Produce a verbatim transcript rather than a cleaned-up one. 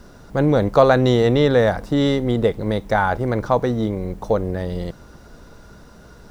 มันเหมือนกรณีนี่เลยอะที่มีเด็กอเมริกาที่มันเข้าไปยิงคนใน